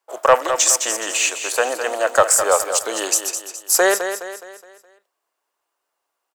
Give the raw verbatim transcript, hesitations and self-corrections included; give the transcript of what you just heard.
управленческие вещи, то есть они для меня как связаны, что есть цель,